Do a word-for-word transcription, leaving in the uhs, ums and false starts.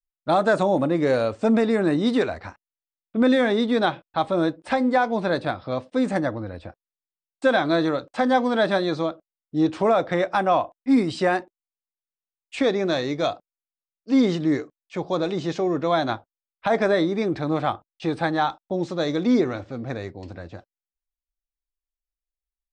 然后再从我们这个分配利润的依据来看，分配利润依据呢，它分为参加公司债券和非参加公司债券。这两个就是参加公司债券，就是说你除了可以按照预先确定的一个利率去获得利息收入之外呢，还可在一定程度上去参加公司的一个利润分配的一个公司债券。